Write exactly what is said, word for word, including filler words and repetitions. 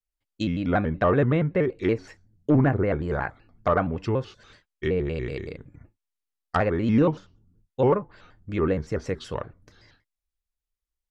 y lamentablemente es una realidad para muchos eh, agredidos por violencia sexual.